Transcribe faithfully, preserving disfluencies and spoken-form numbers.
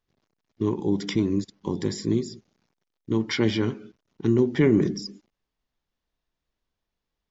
No old kings or destinies, no treasure and no pyramids.